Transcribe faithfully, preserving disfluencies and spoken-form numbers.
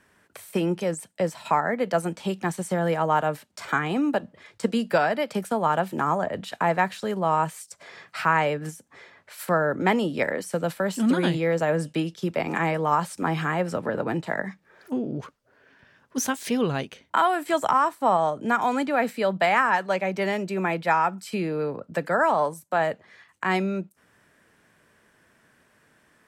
think is is hard. It doesn't take necessarily a lot of time, but to be good, it takes a lot of knowledge. I've actually lost hives for many years. So the first oh, three nice. years I was beekeeping, I lost my hives over the winter. Ooh. What's that feel like? Oh, it feels awful. Not only do I feel bad, like I didn't do my job to the girls, but I'm